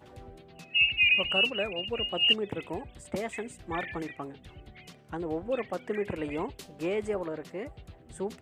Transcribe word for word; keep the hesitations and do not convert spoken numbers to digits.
இப்போ கர்வில் ஒவ்வொரு பத்து மீட்டருக்கும் ஸ்டேஷன்ஸ் மார்க் பண்ணியிருப்பாங்க. அந்த ஒவ்வொரு பத்து மீட்டர்லேயும் கேஜ் எவ்வளோ இருக்குது, சூப்